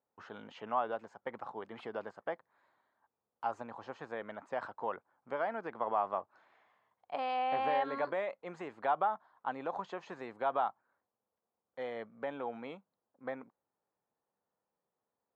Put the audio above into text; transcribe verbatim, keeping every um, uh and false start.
שנועה יודעת לספק ואנחנו יודעים שהיא יודעת לספק, אז אני חושב שזה מנצח הכל, וראינו את זה כבר בעבר. ולגבי אם זה יפגע בה, אני לא חושב שזה יפגע בה בינלאומי, בין